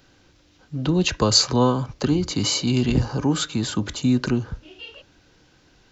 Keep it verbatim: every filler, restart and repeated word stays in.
дочь посла третья серия русские субтитры